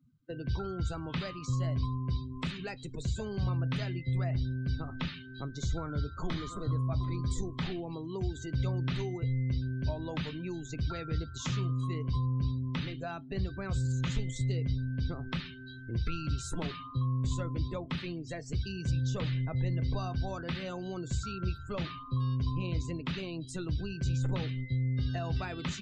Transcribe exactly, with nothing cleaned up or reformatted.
To the goons, I'm already set. If you like to presume I'm a deadly threat, huh? I'm just one of the coolest, but if I be too cool, I'ma lose it. Don't do it. All over music, wear it if the shoe fit. Nigga, I've been around since two stick, huh? And beady smoke, serving dope fiends as an easy choke. I've been above order, they don't wanna see me float. Hands in the game till Luigi spoke. Elvira